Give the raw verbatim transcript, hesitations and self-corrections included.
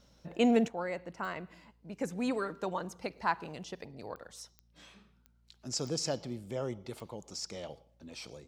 inventory at the time because we were the ones pick, packing, and shipping the orders. And so this had to be very difficult to scale initially.